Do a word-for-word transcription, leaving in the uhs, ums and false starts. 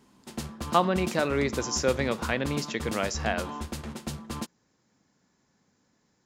How many calories does a serving of Hainanese chicken rice have?